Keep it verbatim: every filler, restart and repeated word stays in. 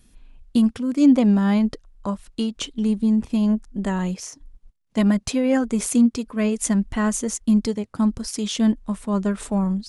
including the mind of each living thing, dies. The material disintegrates and passes into the composition of other forms.